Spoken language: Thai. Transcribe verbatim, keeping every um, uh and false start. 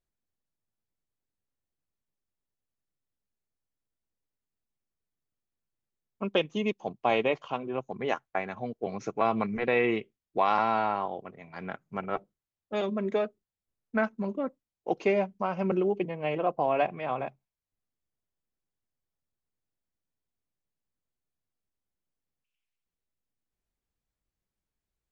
มันเป็นที่ที่ผมไปได้ครั้งเดียวแล้วผมไม่อยากไปนะฮ่องกงรู้สึกว่ามันไม่ได้ว้าวมันอย่างนั้นอ่ะมันก็เออมันก็นะมันก็โอเคมาให้มันรู้ว่าเป็นยังไงแล้วก็พอแล้วไม่เอาแล้ว